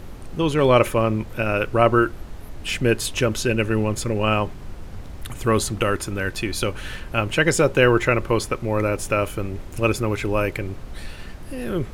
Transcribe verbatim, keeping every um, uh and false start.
those are a lot of fun. Uh, Robert Schmitz jumps in every once in a while, throws some darts in there too. So um, check us out there. We're trying to post that more of that stuff, and let us know what you like. And eh,